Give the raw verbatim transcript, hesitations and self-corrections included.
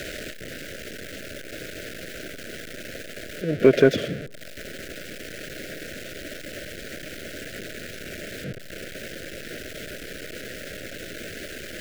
Peut-être.